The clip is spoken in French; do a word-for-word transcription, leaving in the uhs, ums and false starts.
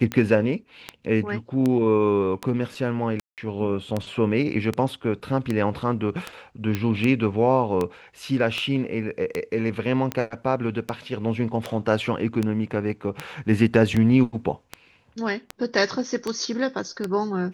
quelques années. Et du Ouais. coup, euh, commercialement, il est sur euh, son sommet. Et je pense que Trump, il est en train de, de jauger, de voir euh, si la Chine, elle, elle- elle est vraiment capable de partir dans une confrontation économique avec euh, les États-Unis ou pas. Ouais, peut-être, c'est possible parce que bon.